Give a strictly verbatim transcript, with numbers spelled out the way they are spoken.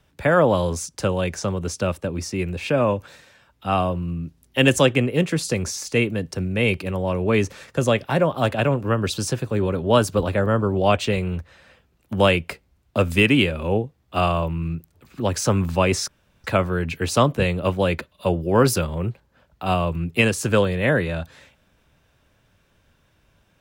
parallels to like some of the stuff that we see in the show. Um, and it's like an interesting statement to make in a lot of ways. Cause like, I don't like, I don't remember specifically what it was, but like, I remember watching like a video, um, like some Vice coverage or something of like a war zone, um, in a civilian area.